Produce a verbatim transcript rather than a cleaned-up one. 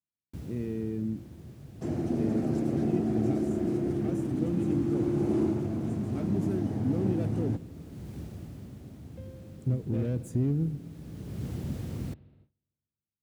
אז לא נראים טוב. מגנוסן לא נראה טוב. לא, הוא לא יציב.